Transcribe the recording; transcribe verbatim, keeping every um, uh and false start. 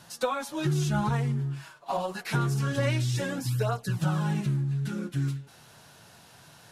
Stars would shine, all the constellations felt divine.